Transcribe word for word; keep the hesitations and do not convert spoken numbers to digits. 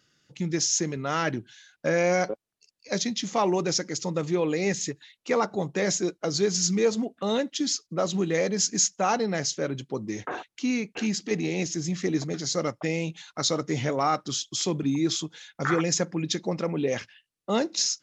um pouquinho desse seminário. É, a gente falou dessa questão da violência, que ela acontece, às vezes, mesmo antes das mulheres estarem na esfera de poder. Que, que experiências, infelizmente, a senhora tem? A senhora tem relatos sobre isso, a violência política contra a mulher, antes